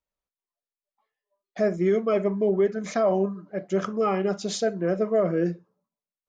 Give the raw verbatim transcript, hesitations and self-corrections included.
Heddiw mae fy mywyd yn llawn edrych ymlaen at y Senedd yfory.